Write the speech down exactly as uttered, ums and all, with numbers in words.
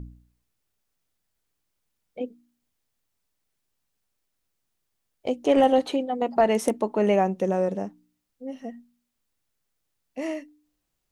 Es, es que el arroz chino me parece poco elegante, la verdad. Ajá.